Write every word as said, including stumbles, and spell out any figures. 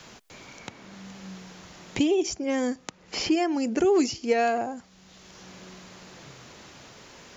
песня все мы друзья